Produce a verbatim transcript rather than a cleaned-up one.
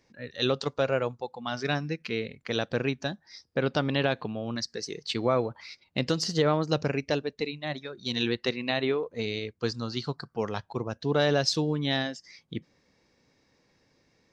el otro perro era un poco más grande que, que la perrita, pero también era como una especie de chihuahua. Entonces llevamos la perrita al veterinario y en el veterinario eh, pues nos dijo que por la curvatura de las uñas y